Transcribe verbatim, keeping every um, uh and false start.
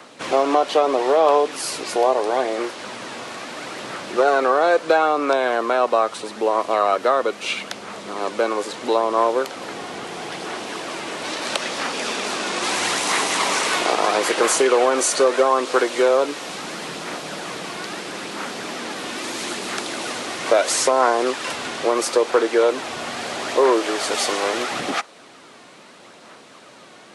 Not much on the roads, just a lot of rain. Then right down there, mailbox was blown, or uh, garbage uh, bin was blown over. Uh, as you can see, the wind's still going pretty good. That sign, wind's still pretty good. Oh, geez, there's some wind.